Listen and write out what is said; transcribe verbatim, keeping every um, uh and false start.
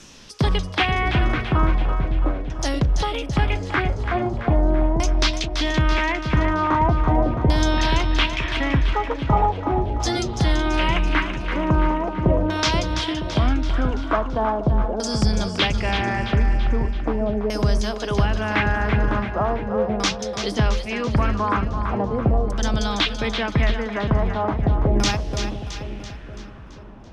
Roses in the black eye. It was up for the white guy. Just how few born born. But I'm alone. Rich off cash is like that.